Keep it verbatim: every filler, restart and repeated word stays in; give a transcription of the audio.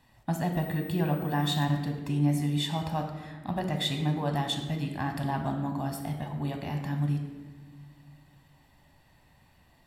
Az epekő kialakulására több tényező is hathat, a betegség megoldása pedig általában maga az epehólyag eltávolít.